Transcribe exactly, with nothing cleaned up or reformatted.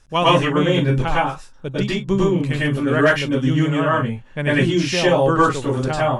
While he remained in the path, a deep boom came from the direction of the Union army, and a huge shell burst over the town.